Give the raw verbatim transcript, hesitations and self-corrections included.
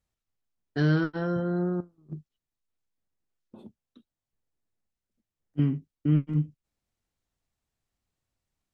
うーん。うん。うん。